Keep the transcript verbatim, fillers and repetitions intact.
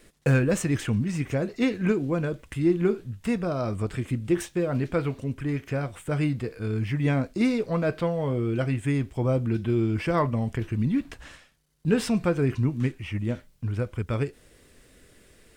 euh, la sélection musicale et le one-up qui est le débat. Votre équipe d'experts n'est pas au complet car Farid, euh, Julien et on attend euh, l'arrivée probable de Charles dans quelques minutes ne sont pas avec nous, mais Julien nous a préparé